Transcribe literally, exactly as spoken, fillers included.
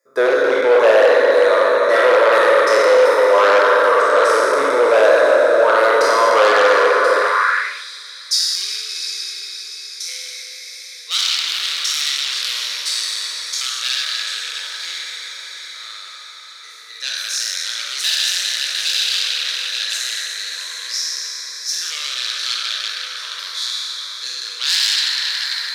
They're the people that, you know, never wanted to take over Warner in the first place. They're the people that wanted Tom Brady to retire.